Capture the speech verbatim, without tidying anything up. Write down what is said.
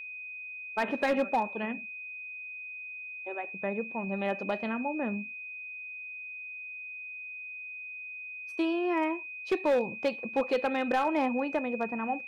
Vai que perde o ponto, né? É, vai que perde o ponto. É melhor tu bater na mão mesmo. Sim, é. Tipo, tem... porque também o Brownie é ruim também de bater na mão.